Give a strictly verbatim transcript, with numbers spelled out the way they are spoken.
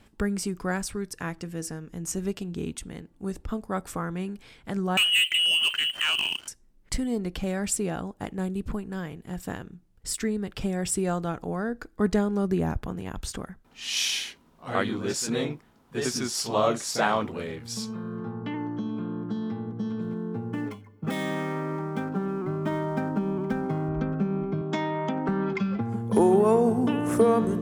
brings you grassroots activism and civic engagement with punk rock farming and live. Tune in to K R C L at ninety point nine F M. Stream at K R C L dot org or download the app on the App Store. Shh! Are you listening? This is Slug Soundwaves. Oh, oh, from the